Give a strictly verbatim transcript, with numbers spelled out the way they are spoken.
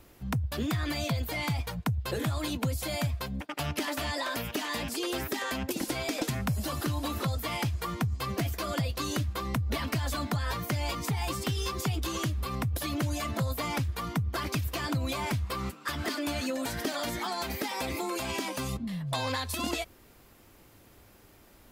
Na mej ręce roli błyszczy, każda laska dziś zapisze. Do klubu wchodzę bez kolejki, bramkarzom płacę cześć i dzięki. Przyjmuję pozę, parkiet skanuję, a tam mnie już ktoś obserwuje. Ona czuje